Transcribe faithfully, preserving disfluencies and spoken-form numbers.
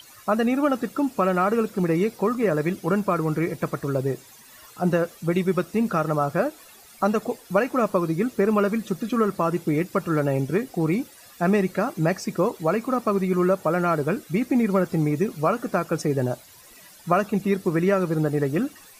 அந்த நிறுவனத்திற்கும் பல நாடுகளுக்கும் இடையே கொள்கை அளவில் உடன்பாடு ஒன்று எட்டப்பட்டுள்ளது. அந்த வெடி விபத்தின் காரணமாக அந்த வளைகுடா பகுதியில் பெருமளவில் சுற்றுச்சூழல் பாதிப்பு ஏற்பட்டுள்ளன என்று கூறி அமெரிக்கா, மெக்சிகோ, வளைகுடா பகுதியில் உள்ள பல நாடுகள் பிபி நிறுவனத்தின் மீது வழக்கு தாக்கல் செய்தன. வழக்கின் தீர்ப்பு வெளியாகவிருந்த நிலையில்